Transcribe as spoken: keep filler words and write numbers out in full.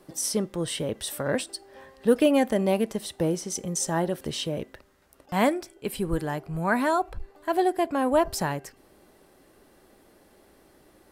simple shapes first, looking at the negative spaces inside of the shape. And if you would like more help, have a look at my website.